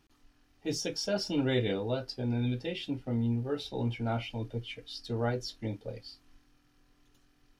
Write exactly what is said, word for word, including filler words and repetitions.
His success in radio led to an invitation from Universal International Pictures to write screenplays.